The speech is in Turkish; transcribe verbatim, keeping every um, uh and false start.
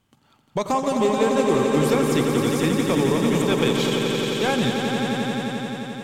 Bakanlığın verilerine göre özel sektörde sendikalı oranı yüzde beş. Yani